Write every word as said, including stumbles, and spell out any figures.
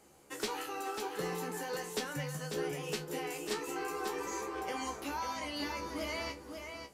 Laugh until our stomachs are the apex, and we'll party like that.